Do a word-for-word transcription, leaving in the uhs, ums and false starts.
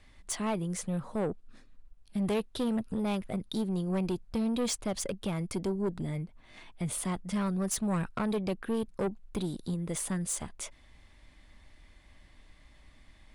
tidings nor hope. And there came at length an evening when they turned their steps again to the woodland, and sat down once more under the great oak tree in the sunset.